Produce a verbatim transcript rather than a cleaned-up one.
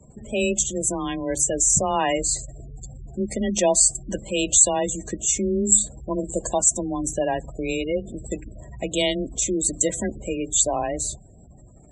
page design where it says size, you can adjust the page size. You could choose one of the custom ones that I've created. You could, again, choose a different page size.